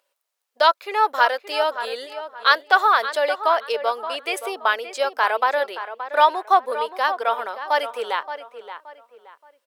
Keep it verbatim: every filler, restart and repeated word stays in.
ଦକ୍ଷିଣ ଭାରତୀୟ ଗିଲ୍ଡ ଆନ୍ତଃଆଞ୍ଚଳିକ ଏବଂ ବିଦେଶୀ ବାଣିଜ୍ୟ କାରବାରରେ ପ୍ରମୁଖ ଭୂମିକା ଗ୍ରହଣ କରିଥିଲା ।